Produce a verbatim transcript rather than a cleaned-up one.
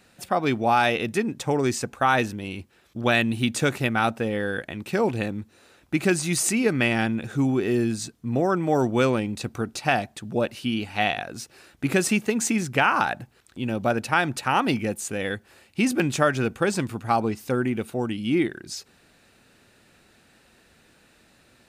That's probably why it didn't totally surprise me when he took him out there and killed him, because you see a man who is more and more willing to protect what he has because he thinks he's God. You know, by the time Tommy gets there, he's been in charge of the prison for probably thirty to forty years.